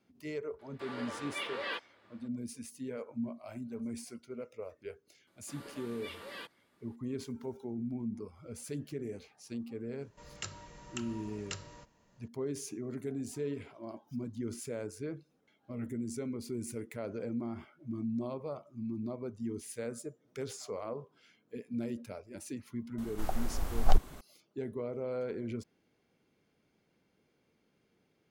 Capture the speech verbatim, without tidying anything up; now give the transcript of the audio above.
ter onde não existe, onde não existia uma, ainda uma estrutura própria. Assim que eu conheço um pouco o mundo, sem querer, sem querer. E depois eu organizei uma, uma diocese, organizamos o Encercado, é uma, uma, nova, uma nova diocese pessoal na Itália. Assim, fui o primeiro bispo e agora eu já